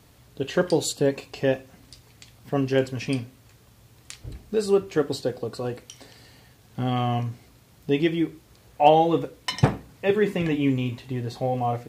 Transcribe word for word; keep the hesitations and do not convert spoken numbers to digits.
the triple stick kit from Jed's Machine. This is what triple stick looks like. Um, they give you all of everything that you need to do this whole modification.